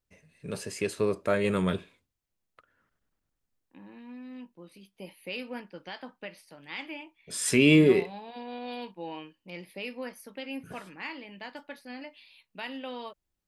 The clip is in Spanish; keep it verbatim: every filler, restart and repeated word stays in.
No sé si eso está bien o mal. Mm, pusiste Facebook en tus datos personales. Sí, No, po, el Facebook es súper informal. En datos personales van los